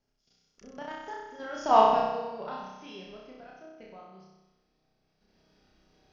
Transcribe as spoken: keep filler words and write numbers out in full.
Imbarazzante, non lo so, quando... Ah sì, è molto imbarazzante quando